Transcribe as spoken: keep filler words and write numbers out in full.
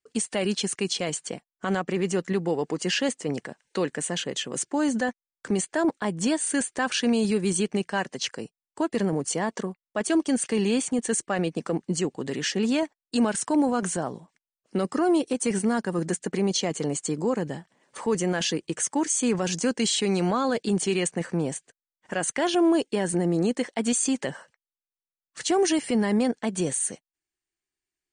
исторической части. Она приведет любого путешественника, только сошедшего с поезда, к местам Одессы, ставшими ее визитной карточкой, к оперному театру, Потемкинской лестнице с памятником Дюку де Ришелье и морскому вокзалу. Но кроме этих знаковых достопримечательностей города, в ходе нашей экскурсии вас ждет еще немало интересных мест. Расскажем мы и о знаменитых одесситах. В чем же феномен Одессы?